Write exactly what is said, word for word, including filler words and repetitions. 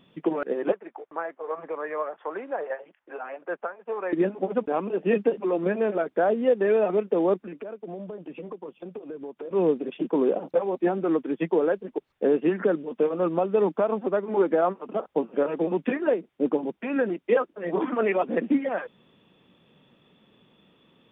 como eléctrico, más económico no lleva gasolina y ahí la gente está sobreviviendo con eso. Déjame decirte, por lo menos en la calle debe de haber, te voy a explicar, como un veinticinco por ciento de boteros de triciclo ya, está boteando los triciclos eléctricos. Es decir, que el boteo normal de los carros se está como que quedando atrás, porque el combustible, el combustible ni piezas, ni goma, ni batería.